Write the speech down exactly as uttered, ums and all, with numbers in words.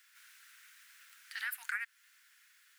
จะได้โฟกัส